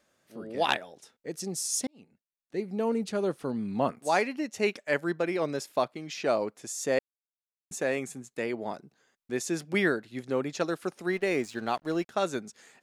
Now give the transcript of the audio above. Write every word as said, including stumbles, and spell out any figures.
Forget Wild. It. It's insane. They've known each other for months. Why did it take everybody on this fucking show to say saying since day one? This is weird. You've known each other for three days. You're not really cousins.